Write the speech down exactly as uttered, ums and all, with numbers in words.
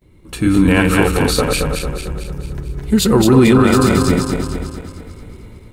to natural consumption. Here's a really interesting example.